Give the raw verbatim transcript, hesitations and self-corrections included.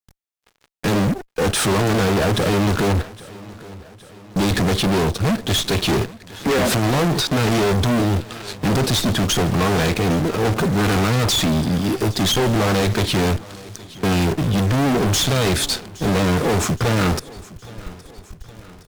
En het verlangen naar je uiteindelijke weten wat je wilt. Hè? Dus dat je ja. verlangt naar je doel. En dat is natuurlijk zo belangrijk. En ook de relatie. Het is zo belangrijk dat je uh, je doel omschrijft en daarover praat.